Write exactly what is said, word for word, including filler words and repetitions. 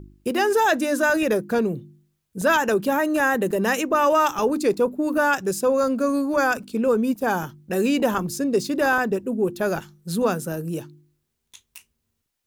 Idan za a je Zaria daga Kano, za a ɗauki hanya daga Na'ibawa a wuce ta Kura da sauran garuruwa kilomita ɗari da hamsin da shida da ɗigo tara zuwa Zaria.